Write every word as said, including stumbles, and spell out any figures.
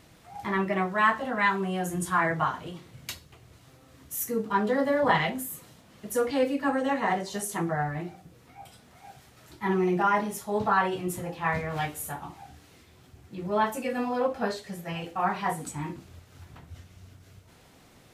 And I'm gonna wrap it around Leo's entire body. Scoop under their legs. It's okay if you cover their head, it's just temporary. And I'm gonna guide his whole body into the carrier like so. You will have to give them a little push because they are hesitant.